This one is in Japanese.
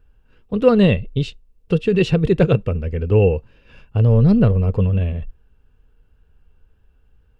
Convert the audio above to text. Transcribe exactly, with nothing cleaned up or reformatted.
本当はね、途中で喋りたかったんだけれど、あの、なんだろうな、このね、